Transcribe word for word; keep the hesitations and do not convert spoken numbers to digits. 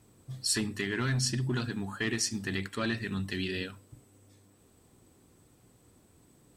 Se integró en círculos de mujeres intelectuales de Montevideo.